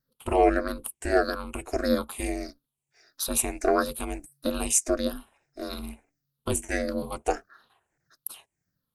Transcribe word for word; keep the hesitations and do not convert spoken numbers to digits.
Probablemente te hagan un recorrido que se centra básicamente en la historia, eh, pues de Bogotá.